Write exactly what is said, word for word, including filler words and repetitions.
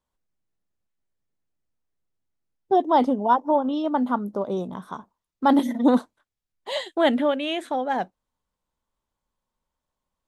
คือหมายถึงว่าโทนี่มันทำตัวเองอะค่ะมันเหมือนโทนี่เขาแบบ